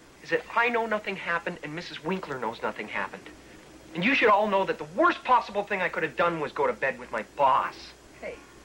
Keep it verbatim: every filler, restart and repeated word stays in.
is that I know nothing happened and Missus Winkler knows nothing happened. And you should all know that the worst possible thing I could have done was go to bed with my boss. Hey,